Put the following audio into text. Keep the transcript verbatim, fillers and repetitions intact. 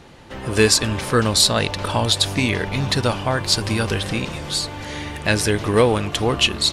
This infernal sight caused fear into the hearts of the other thieves, as their glowing torches